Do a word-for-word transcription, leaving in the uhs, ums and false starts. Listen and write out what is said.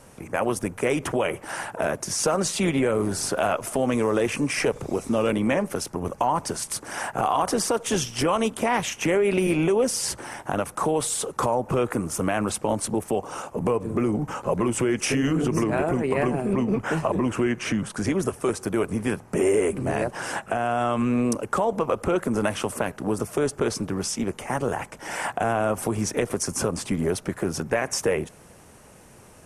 That was the gateway uh, to Sun Studios uh, forming a relationship with not only Memphis, but with artists. Uh, artists such as Johnny Cash, Jerry Lee Lewis, and of course, Carl Perkins, the man responsible for a blue, a blue suede shoes, a blue, oh, blue, yeah. a blue, blue, a blue suede shoes, because he was the first to do it, and he did it big, man. Yep. Um, Carl Perkins, in actual fact, was the first person to receive a Cadillac uh, for his efforts at Sun Studios, because at that stage,